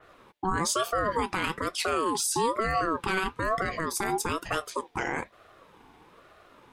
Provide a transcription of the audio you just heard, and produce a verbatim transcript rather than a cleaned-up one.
我師傅係大不才，師傅無戒，幫個後生仔睇鐵打。